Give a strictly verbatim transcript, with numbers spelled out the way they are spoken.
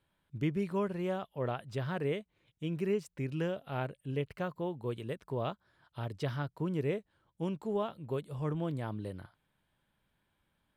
ᱵᱤᱵᱤᱜᱚᱲ ᱨᱮᱭᱟᱜ ᱚᱲᱟᱜ ᱡᱟᱦᱟᱸᱨᱮ ᱤᱝᱨᱮᱡᱽ ᱛᱤᱨᱞᱟᱹ ᱟᱨ ᱞᱮᱴᱠᱟ ᱠᱚ ᱜᱚᱡ ᱞᱮᱫ ᱠᱚᱣᱟ ᱟᱨ ᱡᱟᱦᱟᱸ ᱠᱩᱧᱨᱮ ᱩᱱᱠᱩᱣᱟᱜ ᱜᱚᱡ ᱦᱚᱲᱢᱚ ᱧᱟᱢ ᱞᱮᱱᱟ ᱾